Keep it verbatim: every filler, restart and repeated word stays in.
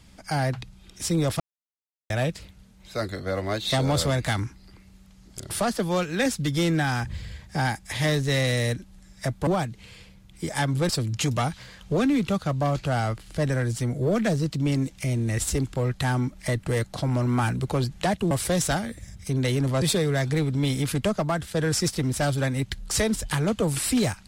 uh, sing your family, right? Thank you very much. You're most uh, welcome. Yeah. First of all, let's begin uh, uh, as a, a word. I'm very of Juba. When we talk about uh, federalism, what does it mean in a simple term uh, to a common man? Because that professor in the university, you will agree with me, if we talk about federal system in South Sudan, it sends a lot of fear